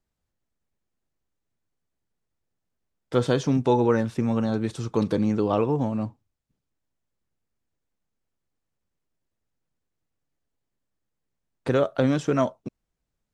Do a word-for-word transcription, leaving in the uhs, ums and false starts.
¿Pero sabes un poco por encima que no has visto su contenido o algo o no? Creo, a mí me suena